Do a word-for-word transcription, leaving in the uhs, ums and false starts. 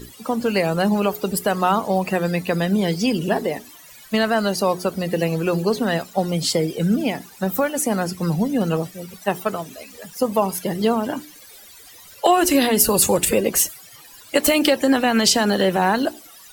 kontrollerande. Hon vill ofta bestämma och hon kräver mycket av mig, men jag gillar det. Mina vänner sa också att de inte längre vill umgås med mig om min tjej är med. Men förr eller senare så kommer hon ju undra varför jag inte träffar dem längre. Så vad ska jag göra? Åh, jag tycker det här är så svårt, Felix. Jag tänker att dina vänner känner dig väl.